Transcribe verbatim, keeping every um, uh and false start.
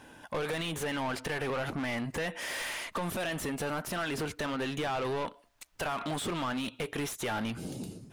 Organizza inoltre regolarmente conferenze internazionali sul tema del dialogo tra musulmani e cristiani.